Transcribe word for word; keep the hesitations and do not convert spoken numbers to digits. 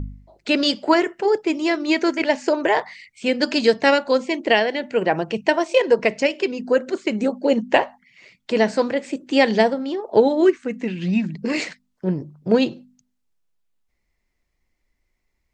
que mi cuerpo tenía miedo de la sombra, siendo que yo estaba concentrada en el programa que estaba haciendo, ¿cachai? Que mi cuerpo se dio cuenta que la sombra existía al lado mío. ¡Uy, fue terrible! Un- muy,